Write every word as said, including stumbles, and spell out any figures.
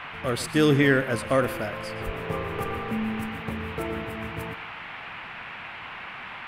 our skill here as artifacts.